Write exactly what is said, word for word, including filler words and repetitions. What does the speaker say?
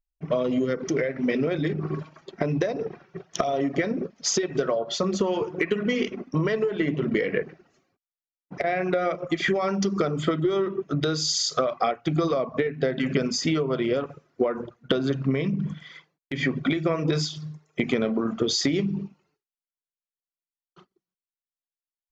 uh, you have to add manually, and then uh, you can save that option, so it will be manually it will be added. And uh, if you want to configure this uh, article update that you can see over here, what does it mean? If you click on this, you can able to see